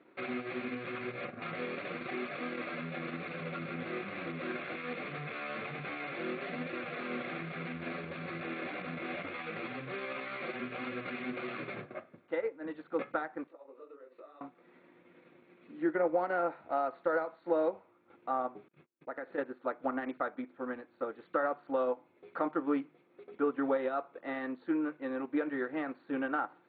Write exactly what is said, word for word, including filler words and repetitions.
Okay, and then it just goes back into all those other riffs. Um, you're going to want to uh, start out slow. Um, like I said, it's like one ninety-five beats per minute, so just start out slow, comfortably build your way up, and soon, and it'll be under your hands soon enough.